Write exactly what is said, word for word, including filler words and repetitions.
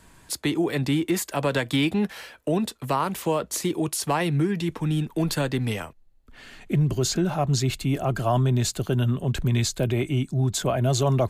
Das B U N D ist aber dagegen und warnt vor C O zwei Mülldeponien unter dem Meer. In Brüssel haben sich die Agrarministerinnen und Minister der E U zu einer Sonderkonferenz